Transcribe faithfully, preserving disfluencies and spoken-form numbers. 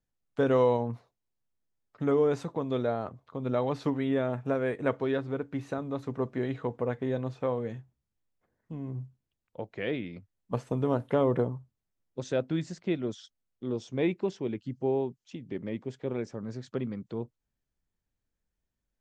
Pero luego de eso, cuando la, cuando el agua subía, la, ve- la podías ver pisando a su propio hijo para que ella no se ahogue. Mm, Ok. bastante macabro. O sea, tú dices que los, los médicos o el equipo, sí, de médicos que realizaron ese experimento